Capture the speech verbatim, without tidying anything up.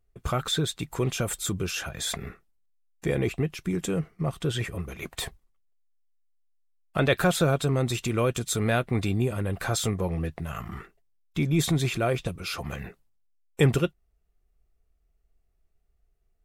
Praxis, die Kundschaft zu bescheißen. Wer nicht mitspielte, machte sich unbeliebt. An der Kasse hatte man sich die Leute zu merken, die nie einen Kassenbon mitnahmen. Die ließen sich leichter beschummeln. Im dritten